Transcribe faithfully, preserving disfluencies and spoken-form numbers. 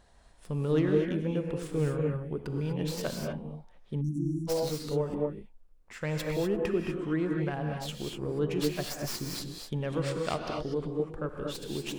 Familiar even to buffoonery with the meanest sentinel, he knew his authority. Transported to a degree of madness with religious ecstasies, he never forgot the political purpose to which